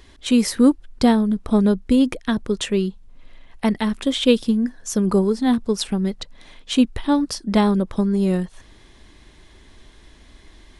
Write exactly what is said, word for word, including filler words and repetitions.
she swooped down upon a big apple tree, and after shaking some golden apples from it, she pounced down upon the earth.